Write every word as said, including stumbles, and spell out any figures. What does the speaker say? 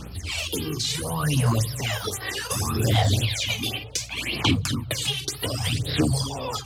Enjoy yourself, relish in it, and complete the ritual.